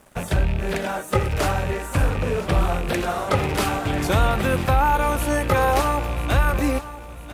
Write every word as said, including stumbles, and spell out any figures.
चांद तारों से कहो